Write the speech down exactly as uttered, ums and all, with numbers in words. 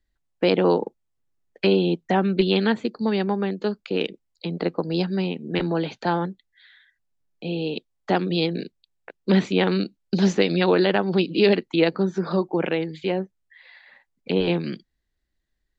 pero eh, también así como había momentos que, entre comillas, me, me molestaban, eh, también me hacían, no sé, mi abuela era muy divertida con sus ocurrencias. em,